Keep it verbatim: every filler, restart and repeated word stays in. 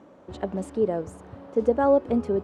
of mosquitoes to develop into a